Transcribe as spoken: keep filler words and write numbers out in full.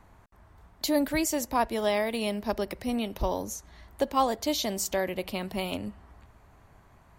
To increase his popularity in public opinion polls, the politician started a campaign.